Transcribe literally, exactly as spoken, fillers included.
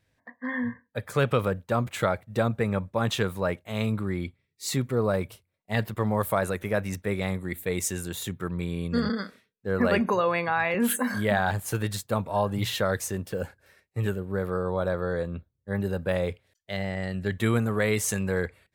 a clip of a dump truck dumping a bunch of like angry, super like anthropomorphized, like they got these big angry faces. They're super mean. Mm-hmm. And they're like, like glowing eyes. Yeah, so they just dump all these sharks into into the river or whatever, and or into the bay, and they're doing the race, and they're